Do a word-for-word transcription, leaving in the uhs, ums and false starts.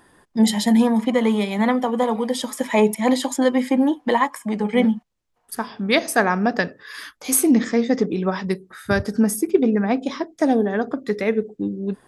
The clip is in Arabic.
مش عشان هي مفيدة ليا. يعني انا متعودة على وجود الشخص في حياتي، هل الشخص ده بيفيدني؟ بالعكس بيضرني. صح، بيحصل عامة. تحسي انك خايفة تبقي لوحدك فتتمسكي باللي معاكي حتى لو العلاقة بتتعبك،